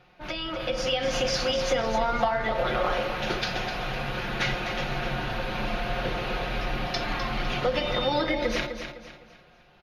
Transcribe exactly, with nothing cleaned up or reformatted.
It's the Embassy Suites in Lombard, Illinois. Look at, we'll look at this. this